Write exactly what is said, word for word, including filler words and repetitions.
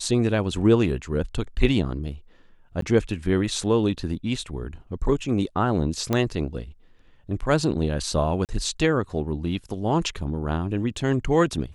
seeing that I was really adrift, took pity on me. I drifted very slowly to the eastward, approaching the island slantingly, and presently I saw with hysterical relief the launch come around and return towards me.